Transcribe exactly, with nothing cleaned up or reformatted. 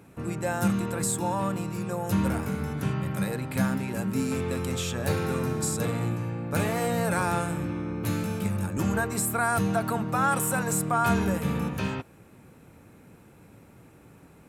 Guidarti tra i suoni di Londra, mentre ricami la vita che hai scelto. Sembrerà che una luna distratta comparsa alle spalle